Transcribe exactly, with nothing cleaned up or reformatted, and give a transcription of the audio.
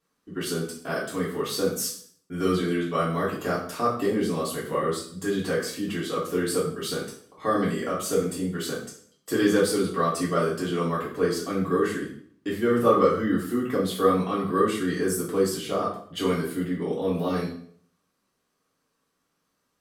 percent at twenty-four cents. Those are leaders by market cap. Top gainers in the last twenty-four hours. Digitex futures up thirty-seven percent. Harmony up seventeen percent. Today's episode is brought to you by the digital marketplace Ungrocery. If you've ever thought about who your food comes from, Ungrocery is the place to shop. Join the food people online.